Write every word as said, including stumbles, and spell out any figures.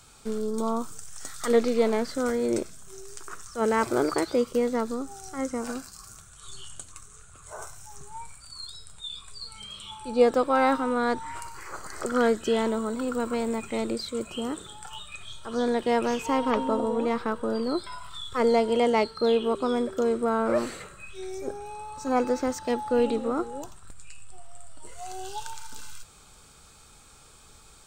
নিমখ হালধি দিয়া নাই চৰি জ্বলা আপোনালোকে দেখিয়ে যাব চাই যাব ভিডিঅ'টো কৰাৰ সময়ত ভইচ দিয়া নহ'ল সেইবাবে এনেকৈ দিছোঁ এতিয়া আপোনালোকে এবাৰ চাই ভাল পাব বুলি আশা কৰিলোঁ ভাল লাগিলে লাইক কৰিব কমেণ্ট কৰিব আৰু চেনেলটো সাবস্ক্ৰাইব কৰি দিব